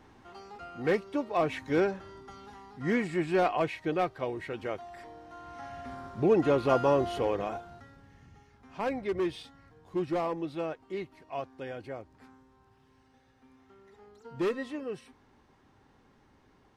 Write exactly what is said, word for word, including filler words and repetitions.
Mektup aşkı yüz yüze aşkına kavuşacak. Bunca zaman sonra hangimiz kucağımıza ilk atlayacak? Denizin